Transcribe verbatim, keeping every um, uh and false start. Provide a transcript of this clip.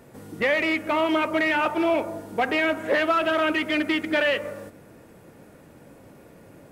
ਜਿਹੜੀ ਕੌਮ ਆਪਣੇ ਆਪ ਨੂੰ ਵੱਡਿਆਂ ਸੇਵਾਦਾਰਾਂ ਦੀ ਗਿਣਤੀ 'ਚ ਕਰੇ